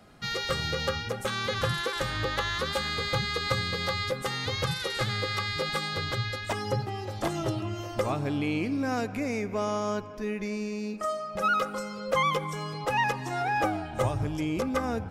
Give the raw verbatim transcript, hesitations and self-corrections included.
वाहली लागे वातड़ी, वाहली लागे